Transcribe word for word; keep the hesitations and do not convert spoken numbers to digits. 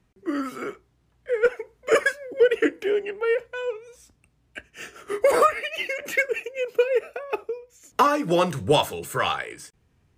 What are you doing in my house? What are you doing in my house? I want waffle fries.